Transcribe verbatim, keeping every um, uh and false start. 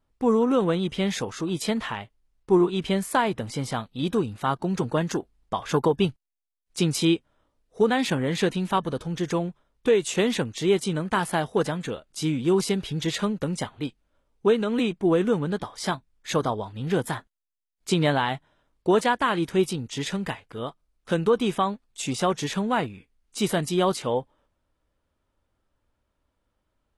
不如论文一篇手术一千台，不如一篇 S I 等现象一度引发公众关注，饱受诟病。近期，湖南省人社厅发布的通知中，对全省职业技能大赛获奖者给予优先评职称等奖励，为能力不为论文的导向，受到网民热赞。近年来，国家大力推进职称改革，很多地方取消职称外语、计算机要求，